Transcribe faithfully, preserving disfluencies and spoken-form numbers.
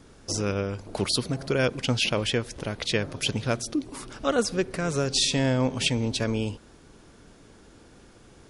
z kursów, na które uczęszczało się w trakcie poprzednich lat studiów oraz wykazać się osiągnięciami